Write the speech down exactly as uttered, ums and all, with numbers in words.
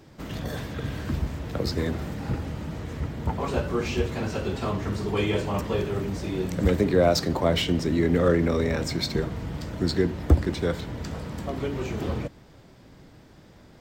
That was game. How much that first shift kind of set the tone in terms of the way you guys want to play the urgency? And... I mean, I think you're asking questions that you already know the answers to. It was good. Good shift. How good was your